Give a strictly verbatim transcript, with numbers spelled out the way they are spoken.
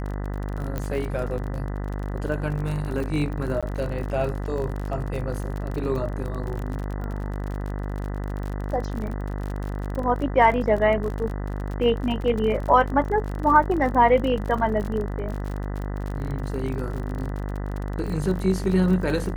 हाँ, सही कहा तो आपने। उत्तराखंड में अलग ही मज़ा आता है। नैनीताल तो काफ़ी फेमस है, काफ़ी लोग आते हैं वहाँ घूमने। सच में बहुत ही प्यारी जगह है वो तो देखने के लिए, और मतलब वहाँ के नज़ारे भी एकदम अलग ही होते हैं। हम्म, सही कहा तुमने। तो इन सब चीज़ के लिए हमें पहले से